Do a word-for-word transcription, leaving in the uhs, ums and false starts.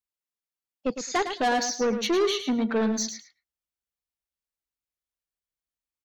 Its settlers were Jewish immigrants.